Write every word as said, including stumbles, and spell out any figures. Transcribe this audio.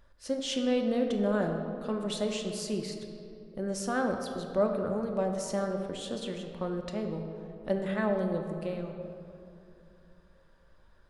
Since she made no denial, conversation ceased, and the silence was broken only by the sound of her scissors upon the table and the howling of the gale.